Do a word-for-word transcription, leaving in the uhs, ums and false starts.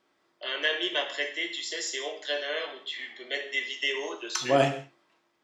Un ami m'a prêté, tu sais, ces home trainers où tu peux mettre des vidéos dessus. Ouais.